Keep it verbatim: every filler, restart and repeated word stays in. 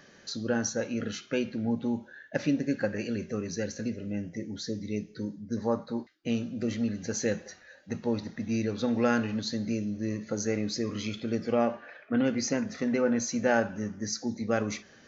segurança e respeito mútuo, a fim de que cada eleitor exerça livremente o seu direito de voto em dois mil e dezassete. Depois de pedir aos angolanos no sentido de fazerem o seu registro eleitoral, Manuel Vicente defendeu a necessidade de se cultivar o espírito